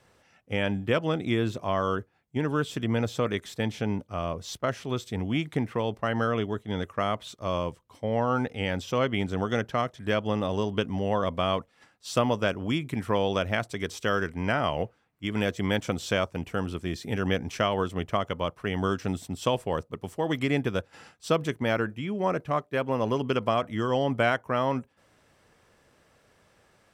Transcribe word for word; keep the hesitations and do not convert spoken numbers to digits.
And Devlin is our University of Minnesota Extension uh, specialist in weed control, primarily working in the crops of corn and soybeans. And we're going to talk to Devlin a little bit more about some of that weed control that has to get started now, even as you mentioned, Seth, in terms of these intermittent showers, when we talk about pre-emergence and so forth. But before we get into the subject matter, do you want to talk, Devlin, a little bit about your own background?